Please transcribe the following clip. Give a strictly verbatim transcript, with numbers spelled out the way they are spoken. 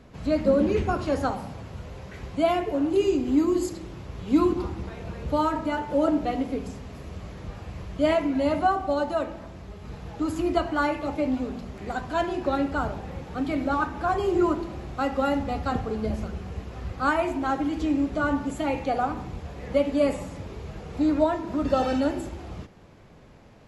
जे दोन्ही पक्ष आसात, they have only used youth for their own benefits. They have never bothered to see the plight of a youth. लाखांनी गोंयकार, आमचे लाखांनी youth आयज गोंयांत बेकार पडिल्ले आसात. आयज नावेलीच्या युथान डिसायड केला that yes, we want good governance.